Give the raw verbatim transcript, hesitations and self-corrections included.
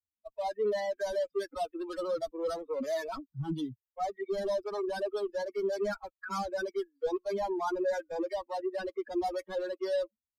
ਭਾਜੀ ਮੈਂ ਪਹਿਲੇ ਆਪਣੇ ਟਰੱਕ ਦੇ ਬੇਟਾ ਤੁਹਾਡਾ ਪ੍ਰੋਗਰਾਮ ਸੁਣ ਰਿਹਾ ਹੈਗਾ। ਹਾਂਜੀ ਭਾਜੀ ਕਹਿੰਦਾ ਕਰੋ ਜਾਣੇ ਕੋਈ ਜਾਣ ਕੇ ਮੇਰੀਆਂ ਅੱਖਾਂ ਜਾਣ ਕੇ ਡੁੱਲ ਪਈਆਂ, ਮਨ ਮੇਰਾ ਡੁੱਲ ਗਿਆ ਭਾਜੀ, ਜਾਣ ਕੇ ਕੰਨਾਂ ਬੈਠਾ ਜਾਣ ਕੇ